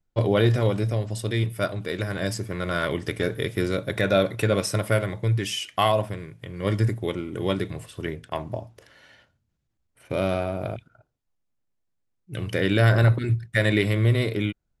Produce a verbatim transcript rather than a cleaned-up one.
والدها ووالدتها منفصلين، فقمت قايل لها انا اسف ان انا قلت كده كده كده كده، بس انا فعلا ما كنتش اعرف ان ان والدتك ووالدك منفصلين عن بعض. ف قمت قايل لها انا كنت كان اللي يهمني